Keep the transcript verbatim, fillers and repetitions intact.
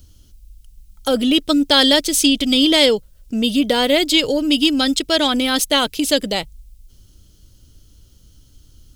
अगली पंगताला च सीट नेईं लैओ। मिगी डर ऐ जे ओह् मिगी मंच पर औने आस्तै आखी सकदा ऐ।